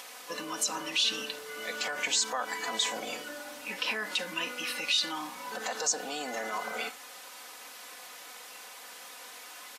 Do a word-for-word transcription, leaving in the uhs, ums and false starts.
than what's on their sheet. A character's spark comes from you. Your character might be fictional, but that doesn't mean they're not real.